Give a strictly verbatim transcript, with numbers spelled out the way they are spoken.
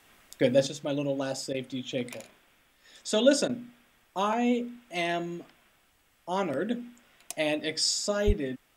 Good, that's just my little last safety check. So listen, I am honored and excited